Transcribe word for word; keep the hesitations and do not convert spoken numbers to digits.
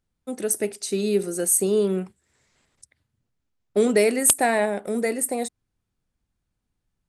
introspectivos, assim. Um deles tá, um deles tem